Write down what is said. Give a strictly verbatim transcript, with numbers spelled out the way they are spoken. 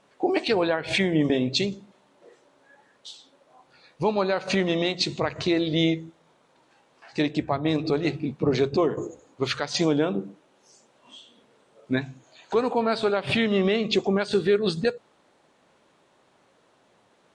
Como é que é olhar firmemente, hein? Vamos olhar firmemente para aquele, aquele equipamento ali, aquele projetor? Vou ficar assim olhando? Né? Quando eu começo a olhar firmemente, eu começo a ver os detalhes.